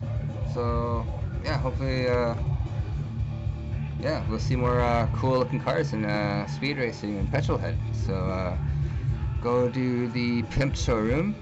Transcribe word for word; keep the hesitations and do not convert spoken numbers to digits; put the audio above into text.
So yeah, hopefully, uh, yeah, we'll see more uh, cool looking cars in uh, speed racing and Petrolhead. So uh, go to the Pimp showroom